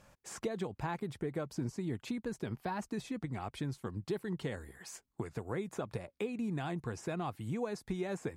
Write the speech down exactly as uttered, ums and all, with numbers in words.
Schedule package pickups and see your cheapest and fastest shipping options from different carriers. With rates up to eighty-nine percent off U S P S and